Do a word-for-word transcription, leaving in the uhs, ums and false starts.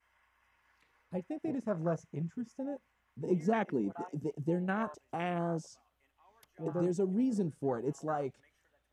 I think they just have less interest in it. Exactly. They're not as... There's a reason for it. It's like